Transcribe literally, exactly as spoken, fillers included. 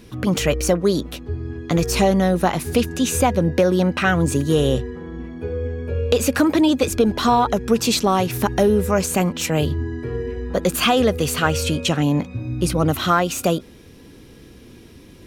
shopping trips a week and a turnover of fifty-seven billion pounds a year. It's a company that's been part of British life for over a century. But the tale of this high street giant is one of high stakes.